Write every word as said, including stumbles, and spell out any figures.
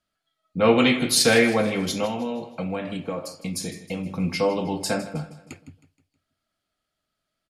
Nobody could say when he was normal and when he got into uncontrollable temper.